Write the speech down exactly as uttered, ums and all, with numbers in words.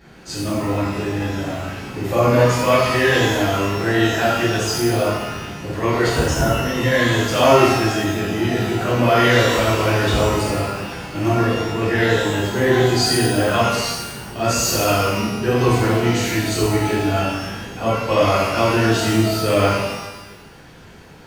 It's the number one thing, and uh, we found that spot here, and uh, we're very happy to see uh, the progress that's happening here, and it's always busy. If you, if you come by here, by there's always a, a number of people here, and it's very good to see it, and it helps us um, build those revenue streams so we can uh, help uh, elders, youth, uh,